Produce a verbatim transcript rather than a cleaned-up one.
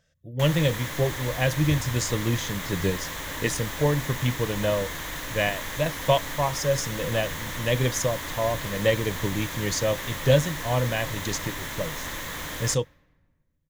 One thing that before, as we get into the solution to this, it's important for people to know that that thought process and, and that negative self-talk and the negative belief in yourself, it doesn't automatically just get replaced. And so